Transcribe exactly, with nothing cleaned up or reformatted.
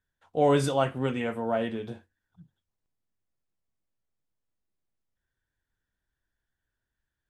Or is it like really overrated?